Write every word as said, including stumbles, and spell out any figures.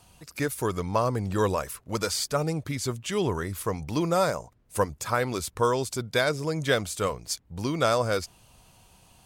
Gift for the mom in your life with a stunning piece of jewelry from Blue Nile. From timeless pearls to dazzling gemstones, Blue Nile has